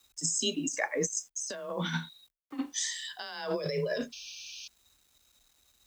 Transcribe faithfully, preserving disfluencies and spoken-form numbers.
to see these guys. So uh, where they live.